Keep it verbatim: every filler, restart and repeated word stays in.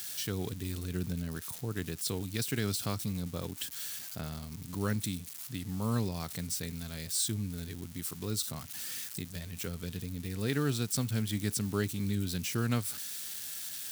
show a day later than I recorded it. So yesterday I was talking about um, Grunty, the Murloc, and saying that I assumed that it would be for BlizzCon. The advantage of editing a day later is that sometimes you get some breaking news, and sure enough,